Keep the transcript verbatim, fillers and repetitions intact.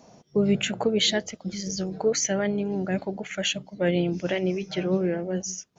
ubica uko ubishatse kugeza ubwo usaba n'inkunga yo kugufasha kubarimbura ntibigire uwo bibabaza